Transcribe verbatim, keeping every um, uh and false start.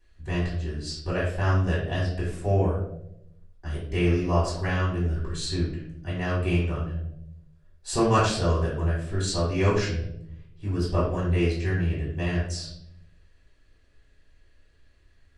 advantages, but I found that as before I had daily lost ground in the pursuit, I now gained on him. So much so that when I first saw the ocean, he was but one day's journey in advance.